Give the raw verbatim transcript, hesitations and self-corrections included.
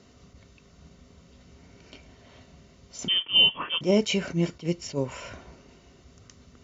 смотреть ходячих мертвецов.